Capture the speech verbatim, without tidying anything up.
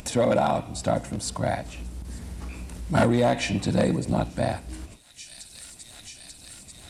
throw it out and start from scratch. My reaction today was not bad.